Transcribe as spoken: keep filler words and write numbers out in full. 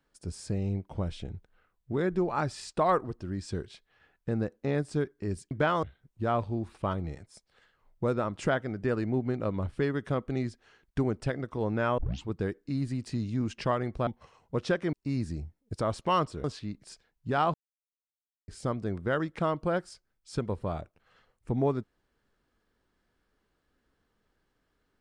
It's the same question. Where do I start with the research? And the answer is Balance Yahoo Finance. Whether I'm tracking the daily movement of my favorite companies, doing technical analysis with their easy-to-use charting platform, or checking Easy. It's our sponsor. Balance Sheets. Yahoo is something very complex, simplified. For more than